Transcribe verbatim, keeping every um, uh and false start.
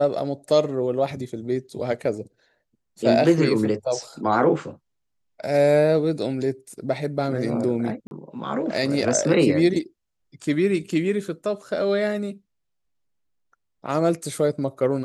ببقى مضطر ولوحدي في البيت وهكذا. البيض فآخري ايه في الأومليت الطبخ؟ معروفة. آه بيض اومليت، بحب اعمل أيوة اندومي. أيوة معروفة يعني آه، رسمية دي. كبيري كبيري كبيري في الطبخ أوي يعني. عملت شوية مكرونة